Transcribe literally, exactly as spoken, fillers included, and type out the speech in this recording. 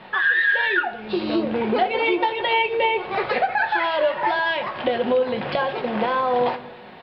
Ding ding ding ding ding. How to fly? Để là mưa lịch cha từng đau.